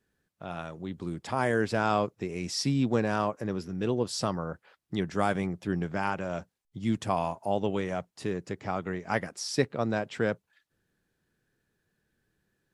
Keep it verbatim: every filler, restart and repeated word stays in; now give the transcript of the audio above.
Uh, we blew tires out, the A C went out, and it was the middle of summer, you know, driving through Nevada, Utah, all the way up to, to Calgary. I got sick on that trip.